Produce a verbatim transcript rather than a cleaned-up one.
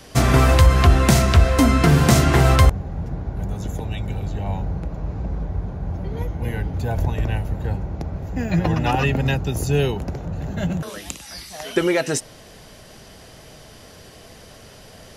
And those are flamingos, y'all. We are definitely in Africa. We're not even at the zoo. Then we got this.